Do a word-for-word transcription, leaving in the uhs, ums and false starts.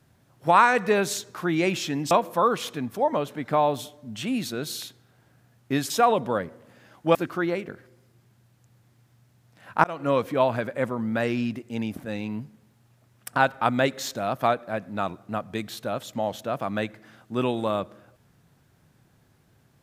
Why does creation? Well, first and foremost, because Jesus is celebrate. Well, the Creator. I don't know if y'all have ever made anything. I, I make stuff, I, I, not, not big stuff, small stuff. I make little uh,